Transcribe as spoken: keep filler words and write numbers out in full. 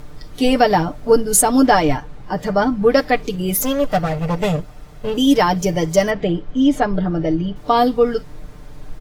ಕೇವಲ ಒಂದು ಸಮುದಾಯ ಅಥವಾ ಬುಡಕಟ್ಟಿಗೆ ಸೀಮಿತವಾಗಿರದೆ ಇಡೀ ರಾಜ್ಯದ ಜನತೆ ಈ ಸಂಭ್ರಮದಲ್ಲಿ ಪಾಲ್ಗೊಳ್ಳುತ್ತಾರೆ.